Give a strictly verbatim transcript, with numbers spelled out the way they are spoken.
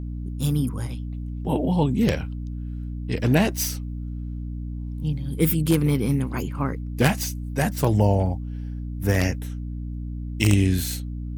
anyway. Well, well, yeah. Yeah, and that's... You know, if you're giving it in the right heart. That's, that's a law that is